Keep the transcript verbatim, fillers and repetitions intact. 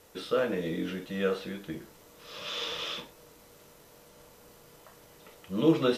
Писания и жития святых. Нужно